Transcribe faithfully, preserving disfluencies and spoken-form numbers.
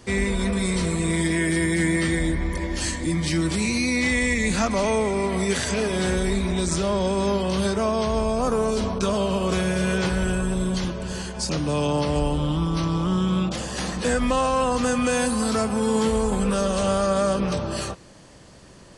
اینجوری هوای خیل ظاهرا رو داره. سلام امام مهربونم.